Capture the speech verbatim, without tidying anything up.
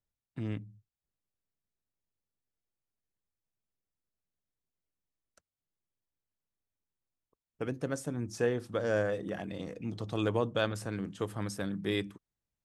مم. طب انت مثلا شايف بقى يعني متطلبات بقى مثلا اللي بنشوفها مثلا البيت